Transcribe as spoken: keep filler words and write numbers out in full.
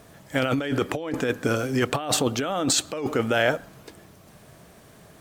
And I made the point that the, the Apostle John spoke of that